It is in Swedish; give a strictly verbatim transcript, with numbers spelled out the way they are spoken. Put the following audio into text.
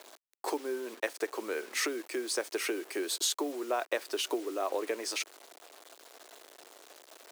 kommun efter kommun, sjukhus efter sjukhus, skola efter skola, organisation